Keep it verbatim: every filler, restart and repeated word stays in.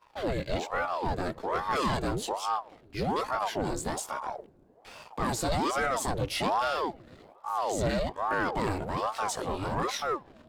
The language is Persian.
پایش را در کره آدم سوز جون خودشون از دست دادن. در سال هزار و نهصد و چهل فیزه پروای فضایی هاش